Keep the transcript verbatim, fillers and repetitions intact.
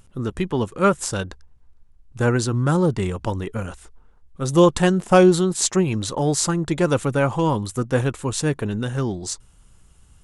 And the people of earth said, There is a melody upon the earth, as though ten thousand streams all sang together for their homes that they had forsaken in the hills.